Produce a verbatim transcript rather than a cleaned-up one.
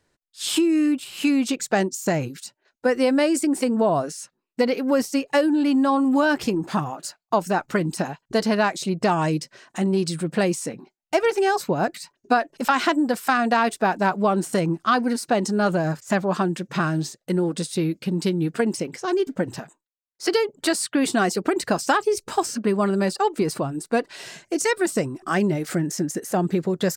Huge, huge expense saved. But the amazing thing was that it was the only non-working part of that printer that had actually died and needed replacing. Everything else worked. But if I hadn't have found out about that one thing, I would have spent another several hundred pounds in order to continue printing, because I need a printer. So don't just scrutinise your printer costs. That is possibly one of the most obvious ones, but it's everything. I know, for instance, that some people just